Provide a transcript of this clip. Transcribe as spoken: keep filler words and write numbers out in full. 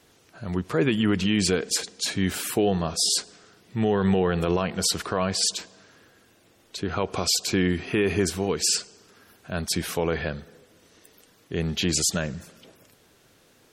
And we pray that you would use it to form us more and more in the likeness of Christ, to help us to hear his voice and to follow him. In Jesus' name.